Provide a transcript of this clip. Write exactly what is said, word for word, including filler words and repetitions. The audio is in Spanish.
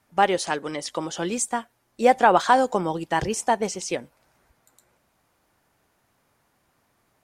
varios álbumes como solista y ha trabajado como guitarrista de sesión.